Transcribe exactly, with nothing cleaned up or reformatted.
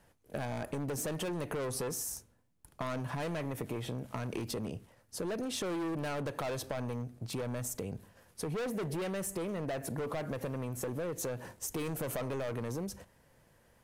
uh, in the central necrosis on high magnification on H and E. So let me show you now the corresponding G M S stain. So here's the G M S stain, and that's Grocott methenamine silver. It's a stain for fungal organisms.